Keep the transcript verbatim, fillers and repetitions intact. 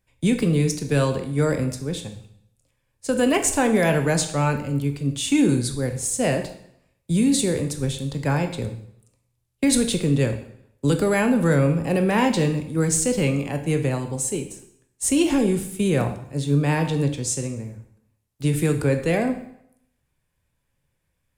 you can use to build your intuition. So the next time you're at a restaurant and you can choose where to sit, use your intuition to guide you. Here's what you can do. Look around the room and imagine you are sitting at the available seats. See how you feel as you imagine that you're sitting there. Do you feel good there?